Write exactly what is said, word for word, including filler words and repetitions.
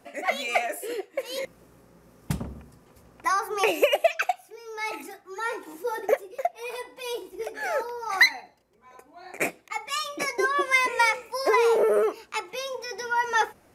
Yes. That was me. It's me, my, my foot, and I banged the door. My what? I banged the door with my foot. I banged the door with my foot.